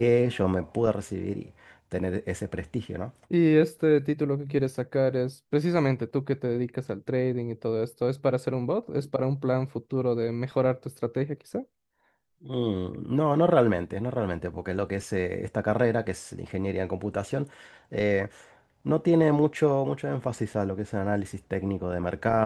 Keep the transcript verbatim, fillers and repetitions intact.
que yo me pude recibir y tener ese prestigio, ¿no? Y este título que quieres sacar es precisamente tú que te dedicas al trading y todo esto, ¿es para hacer un bot? ¿Es para un plan futuro de mejorar tu estrategia quizá? Mm, no, no realmente, no realmente, porque lo que es eh, esta carrera, que es la ingeniería en computación, eh, no tiene mucho, mucho énfasis a lo que es el análisis técnico de mercado